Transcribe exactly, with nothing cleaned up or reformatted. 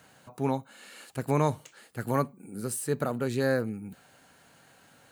No, tak ono, tak ono zase je pravda, že